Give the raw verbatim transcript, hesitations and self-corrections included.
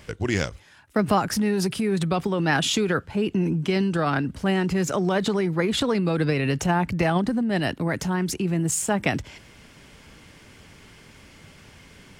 What do you have? From Fox News, accused Buffalo mass shooter Peyton Gendron planned his allegedly racially motivated attack down to the minute, or at times even the second.